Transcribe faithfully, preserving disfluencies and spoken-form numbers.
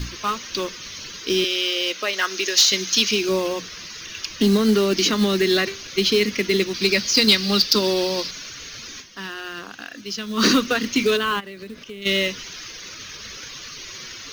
fatto. E poi in ambito scientifico il mondo, diciamo, della ricerca e delle pubblicazioni è molto eh, diciamo particolare, perché